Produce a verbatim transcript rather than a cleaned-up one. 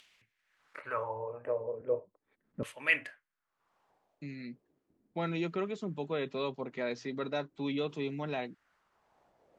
lo, lo, lo, lo fomenta. Mm, Bueno, yo creo que es un poco de todo, porque a decir verdad, tú y yo tuvimos la